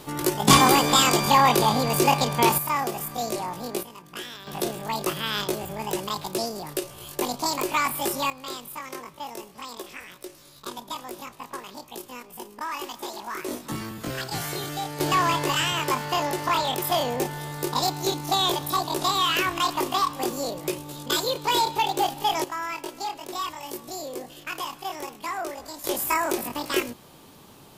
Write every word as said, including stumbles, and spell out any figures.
They never went down to Georgia. He was looking for a soul to steal. He was in a bind, but he was way behind. He was willing to make a deal. When he came across this young man sawing on a fiddle and playing it hot, and the devil jumped up on a hickory stump and said, boy, let me tell you what. I guess you didn't know it, but I'm a fiddle player too. And if you care to take a dare, I'll make a bet with you. Now you play pretty good fiddle, boy, but give the devil his due. I bet a fiddle of gold against your soul, because I think I'm